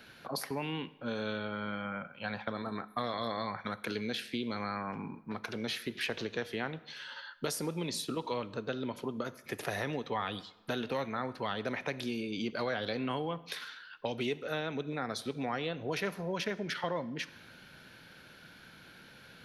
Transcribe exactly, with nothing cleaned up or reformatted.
اصلا آه يعني احنا ما ما- اه اه اه احنا ما اتكلمناش فيه ما ما ما اتكلمناش فيه بشكل كافي يعني. بس مدمن السلوك اه ده ده اللي المفروض بقى تتفهمه وتوعيه، ده اللي تقعد معاه وتوعيه، ده محتاج ي- يبقى واعي، لان هو هو بيبقى مدمن على سلوك معين، هو شايفه هو شايفه مش حرام، مش